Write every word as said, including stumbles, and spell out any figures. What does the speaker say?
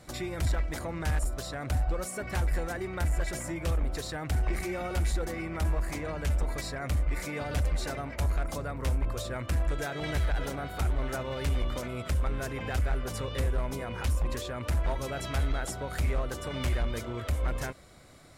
چی امشب میخوام مست بشم، درسته تلخه ولی مستشو سیگار میکشم. بی خیالم شده ای من با خیالت تو خوشم، بی خیالت میشدم آخر خودم رو میکشم. تو درون قلب من فرمان روایی میکنی، من ولی در قلب تو اعدامیم حبس میکشم. عاقبت من مست با خیال تو میرم بگور، من تن